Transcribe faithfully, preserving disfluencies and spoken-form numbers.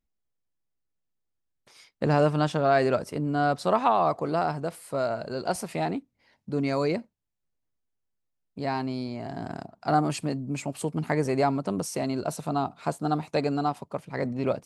الهدف اللي انا شغال عليه دلوقتي ان بصراحه كلها اهداف آه، للاسف يعني دنيويه. يعني آه، انا مش مد- مش مبسوط من حاجه زي دي عامه، بس يعني للاسف انا حاسس ان انا محتاج ان انا افكر في الحاجات دي دلوقتي.